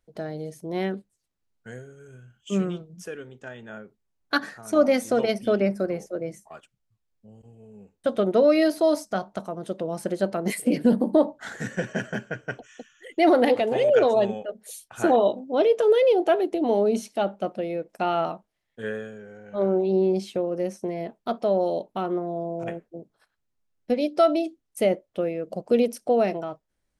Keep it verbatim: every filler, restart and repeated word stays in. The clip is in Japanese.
みたいですね。えー、シュニッツェルみたいな、あ、そうです、そうです、そうです、そうです、そうです。ちょっとどういうソースだったかもちょっと忘れちゃったんですけど。でもなんか何を割と、そう、割と何を食べても美味しかったというか、えーうん、印象ですね。あと、あのーはい、プリトビッツェという国立公園があっ